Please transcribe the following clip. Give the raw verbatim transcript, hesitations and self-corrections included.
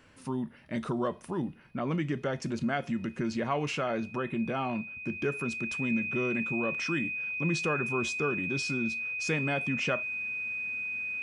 fruit and corrupt fruit. Now, let me get back to this Matthew, because Yahushua is breaking down the difference between the good and corrupt tree. Let me start at verse thirty. This is Saint Matthew chapter